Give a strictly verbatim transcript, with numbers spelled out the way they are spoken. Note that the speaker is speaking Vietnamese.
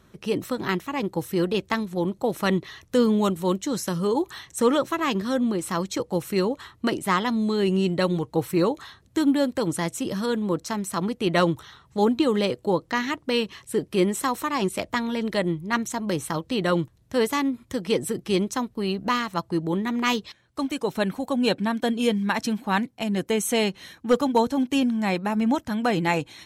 thực hiện phương án phát hành cổ phiếu để tăng vốn cổ phần từ nguồn vốn chủ sở hữu. Số lượng phát hành hơn mười sáu triệu cổ phiếu, mệnh giá là mười nghìn đồng một cổ phiếu, tương đương tổng giá trị hơn một trăm sáu mươi tỷ đồng. Vốn điều lệ của ca hát bê dự kiến sau phát hành sẽ tăng lên gần năm trăm bảy mươi sáu tỷ đồng. Thời gian thực hiện dự kiến trong quý ba và quý bốn năm nay. Công ty cổ phần khu công nghiệp Nam Tân Yên, mã chứng khoán en tê xê, vừa công bố thông tin ngày ba mươi mốt tháng bảy này